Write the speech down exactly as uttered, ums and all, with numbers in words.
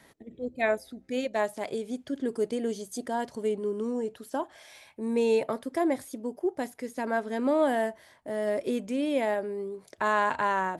Plutôt qu'un souper, bah, ça évite tout le côté logistique, à trouver une nounou et tout ça. Mais en tout cas, merci beaucoup parce que ça m'a vraiment euh, euh, aidé euh, à, à